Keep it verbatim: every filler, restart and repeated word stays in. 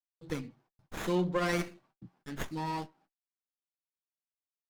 thing so bright and small.